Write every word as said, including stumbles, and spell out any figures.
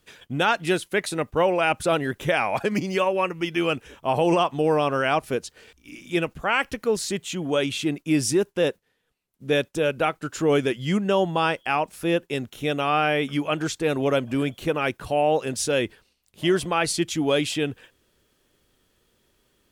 not just fixing a prolapse on your cow. I mean, y'all want to be doing a whole lot more on her outfits. In a practical situation, is it that that uh, Doctor Troy, that you know my outfit, and can I, you understand what I'm doing, can I call and say, here's my situation?